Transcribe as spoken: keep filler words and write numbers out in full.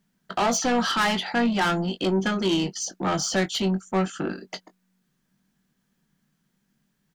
also hide her young in the leaves while searching for food.